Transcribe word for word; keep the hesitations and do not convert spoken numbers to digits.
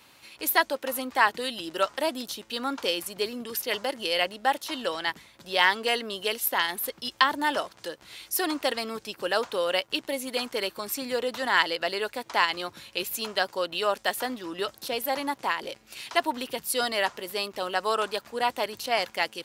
È stato presentato il libro Radici piemontesi dell'industria alberghiera di Barcellona di Ángel Miguel Sanz e Arnalot. Sono intervenuti con l'autore il presidente del Consiglio regionale Valerio Cattaneo e il sindaco di Orta San Giulio Cesare Natale. La pubblicazione rappresenta un lavoro di accurata ricerca che